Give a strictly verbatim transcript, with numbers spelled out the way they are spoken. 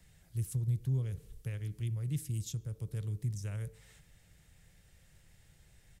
le forniture per il primo edificio per poterlo utilizzare